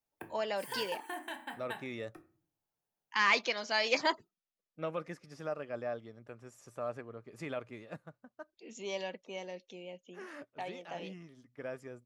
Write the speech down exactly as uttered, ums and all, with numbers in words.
¿O la orquídea? La orquídea. Ay, que no sabía. No, porque es que yo se la regalé a alguien, entonces estaba seguro que... Sí, la orquídea. Sí, la orquídea, la orquídea, sí. Está ¿Sí? bien, está bien. Ay, gracias.